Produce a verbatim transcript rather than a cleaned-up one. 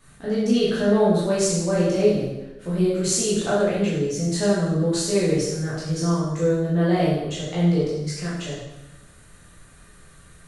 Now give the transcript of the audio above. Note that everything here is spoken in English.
And indeed Clement was wasting away daily, for he had received other injuries, internal and more serious than that to his arm, during the melee which had ended in his capture.